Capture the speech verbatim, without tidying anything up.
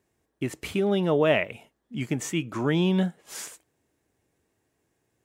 is peeling away. You can see green